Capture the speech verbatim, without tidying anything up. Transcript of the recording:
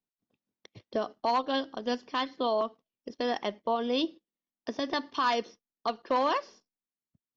The organ of this catalog is made of ebony, and centerpipes, of course.